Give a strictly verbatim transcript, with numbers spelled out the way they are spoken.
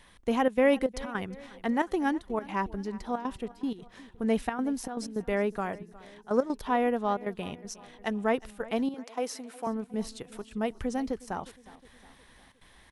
They had a very good time, and nothing untoward happened until after tea, when they found themselves in the berry garden, a little tired of all their games, and ripe for any enticing form of mischief which might present itself.